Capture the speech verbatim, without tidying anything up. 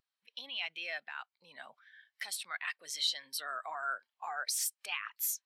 any idea about, you know, customer acquisitions or, or, or stats,